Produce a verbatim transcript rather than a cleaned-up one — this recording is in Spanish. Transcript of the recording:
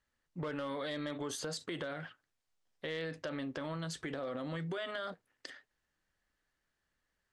Bueno, eh, me gusta aspirar. Eh, también tengo una aspiradora muy buena.